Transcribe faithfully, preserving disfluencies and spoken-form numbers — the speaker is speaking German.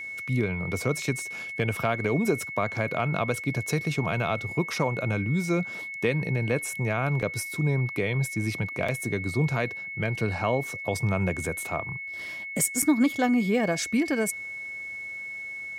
spielen. Und das hört sich jetzt wie eine Frage der Umsetzbarkeit an, aber es geht tatsächlich um eine Art Rückschau und Analyse, denn in den letzten Jahren gab es zunehmend Games, die sich mit geistiger Gesundheit, Mental Health, auseinandergesetzt haben. Es ist noch nicht lange her, da spielte das